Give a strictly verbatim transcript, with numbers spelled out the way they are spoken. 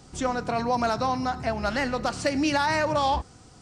Tra l'uomo e la donna è un anello da seimila euro.